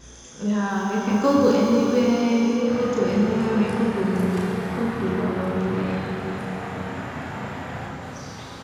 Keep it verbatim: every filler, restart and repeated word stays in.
Yeah, you can go to anywhere, go to anywhere, maybe go to go to the